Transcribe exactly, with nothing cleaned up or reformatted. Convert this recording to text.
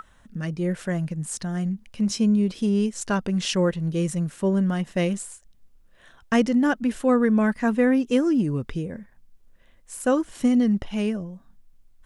My dear Frankenstein," continued he, stopping short and gazing full in my face, "I did not before remark how very ill you appear. So thin and pale.